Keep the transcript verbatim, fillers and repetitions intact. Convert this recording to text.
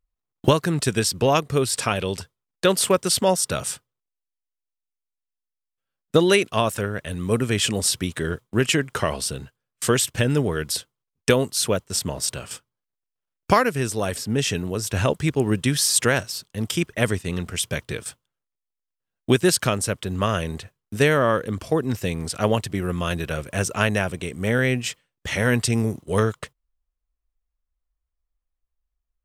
Welcome to this blog post titled, Don't Sweat the Small Stuff. The late author and motivational speaker Richard Carlson first penned the words, Don't sweat the small stuff. Part of his life's mission was to help people reduce stress and keep everything in perspective. With this concept in mind, there are important things I want to be reminded of as I navigate marriage, parenting, work,